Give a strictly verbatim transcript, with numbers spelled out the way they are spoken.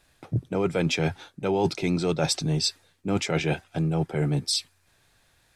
No adventure, no old kings or destinies, no treasure and no pyramids.